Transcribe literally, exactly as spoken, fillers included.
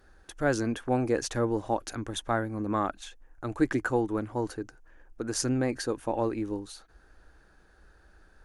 To present, one gets terrible hot and perspiring on the march, and quickly cold when halted, but the sun makes up for all evils.